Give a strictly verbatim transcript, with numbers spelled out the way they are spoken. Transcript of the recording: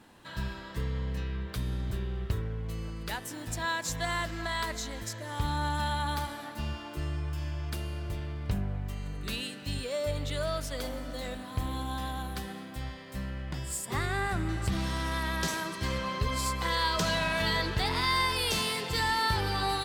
Got to touch that magic sky, read the angels in their eyes. Sometimes I wish I were an angel.